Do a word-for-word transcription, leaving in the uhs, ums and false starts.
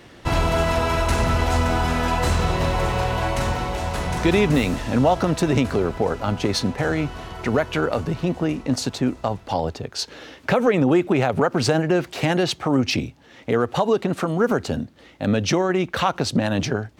Good evening and welcome to the Hinckley Report. I'm Jason Perry, Director of the Hinckley Institute of Politics. Covering the week, we have Representative Candice Pierucci, a Republican from Riverton, and Majority Caucus Manager